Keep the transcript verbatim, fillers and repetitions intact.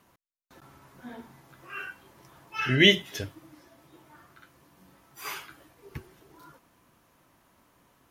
huit.